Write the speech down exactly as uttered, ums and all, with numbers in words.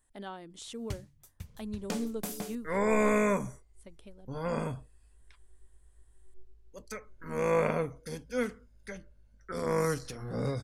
and I am sure I need only look at you, uh, said Caleb. Uh, what the? Uh, uh, uh,